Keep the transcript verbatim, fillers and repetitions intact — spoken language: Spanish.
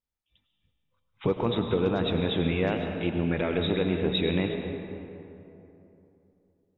Fue consultor de Naciones Unidas e innumerables organizaciones